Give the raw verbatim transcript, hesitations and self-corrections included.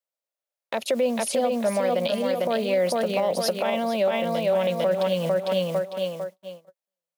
After being After sealed being for more than eighty-four years, the vault was finally opened in twenty fourteen.